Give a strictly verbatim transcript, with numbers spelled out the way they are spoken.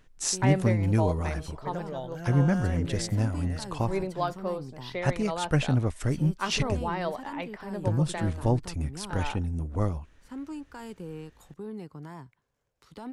sniffling new arrival. I remember him just now in his coffin. Had the expression of a frightened chicken, the most revolting expression in the world.